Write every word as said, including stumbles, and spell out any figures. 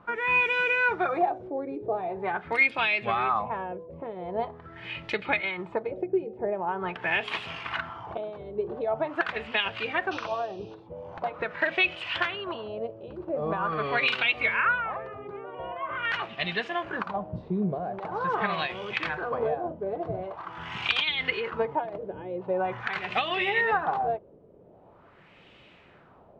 But we have forty flies. Yeah, forty flies. Wow. We have ten to put in. So basically, you turn him on like this, and he opens up his mouth. You have to launch like the perfect timing into his oh. mouth before he bites you. Ah! And he doesn't open his mouth too much. No, it's just kind of like halfway out. A little bit. And it, look how his eyes, they like kind of. Oh yeah. Like,